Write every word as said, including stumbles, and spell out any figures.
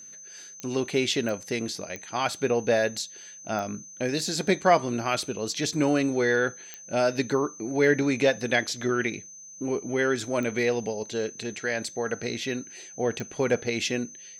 the location of things like hospital beds. Um, this is a big problem in hospitals, just knowing where uh, the where do we get the next Gertie? Where is one available to, to transport a patient or to put a patient